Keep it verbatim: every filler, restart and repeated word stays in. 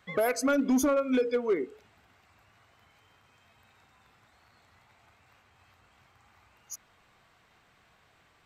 batsman दूसरा run लेते हुए